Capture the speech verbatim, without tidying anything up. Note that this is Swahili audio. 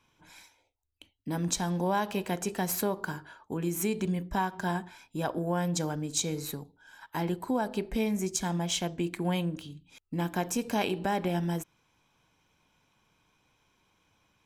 na mchango wake katika soka ulizidi mipaka ya uwanja wa michezo. Alikuwa kipenzi cha mashabiki wengi, na katika ibada ya mazishi